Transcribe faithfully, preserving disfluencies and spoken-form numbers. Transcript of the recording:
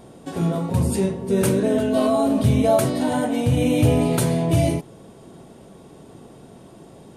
그런 모습들을 넌 기억하니?